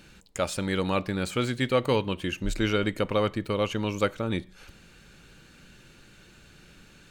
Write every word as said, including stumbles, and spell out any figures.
Casemiro, Martinez, Frezi, ty to ako hodnotíš? Myslíš, že Erika práve títo hráči môžu zachrániť?